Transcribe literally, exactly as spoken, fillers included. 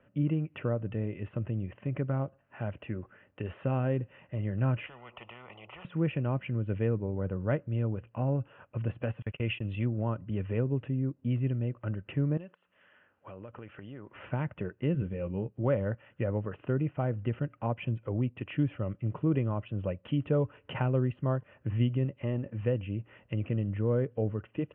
Eating throughout the day is something you think about, have to decide, and you're not sure what to do, and you just wish an option was available where the right meal with all of the specifications you want be available to you, easy to make under two minutes. Well, luckily for you, Factor is available where you have over thirty-five different options a week to choose from, including options like keto, calorie smart, vegan, and veggie, and you can enjoy over fifty